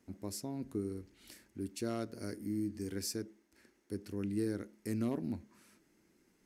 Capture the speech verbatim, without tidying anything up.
En passant que le Tchad a eu des recettes pétrolières énormes,